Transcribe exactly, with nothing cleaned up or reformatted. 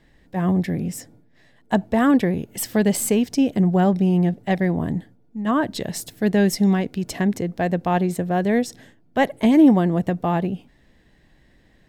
boundaries. A boundary is for the safety and well-being of everyone, not just for those who might be tempted by the bodies of others, but anyone with a body.